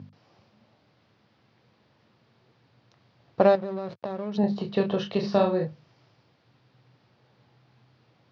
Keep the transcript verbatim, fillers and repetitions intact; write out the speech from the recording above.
Правила осторожности тетушки совы.